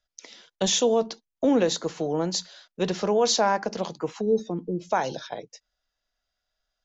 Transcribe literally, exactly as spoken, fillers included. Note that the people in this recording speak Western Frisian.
In soad ûnlustgefoelens wurde feroarsake troch it gefoel fan ûnfeilichheid.